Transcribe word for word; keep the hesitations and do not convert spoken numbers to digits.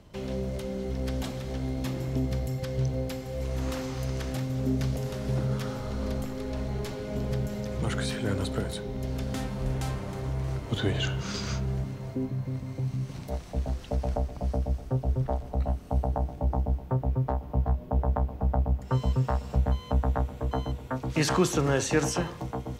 Машка сильная, она справится. Вот увидишь. Искусственное сердце